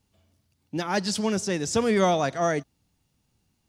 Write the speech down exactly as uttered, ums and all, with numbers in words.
Now, I just want to say this. Some of you are like, all right,